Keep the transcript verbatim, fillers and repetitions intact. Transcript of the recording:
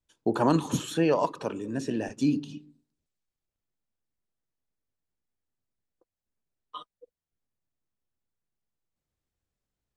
وكمان خصوصية اكتر للناس اللي هتيجي.